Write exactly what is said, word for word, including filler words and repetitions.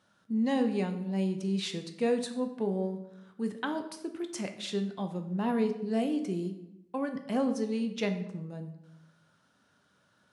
No young lady should go to a ball without the protection of a married lady or an elderly gentleman.